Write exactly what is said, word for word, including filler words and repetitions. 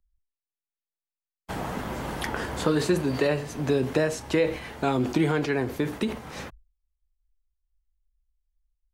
So this is the Des the Desjet um, three hundred fifty.